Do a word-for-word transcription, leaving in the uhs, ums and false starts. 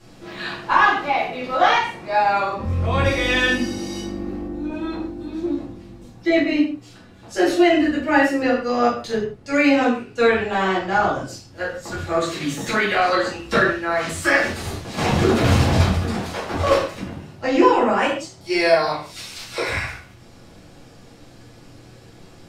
Okay, people, let's go. Going again. Mm-hmm. J B, since when did the price of milk go up to three hundred thirty-nine dollars? That's supposed to be three dollars and thirty-nine cents. Are you all right? Yeah.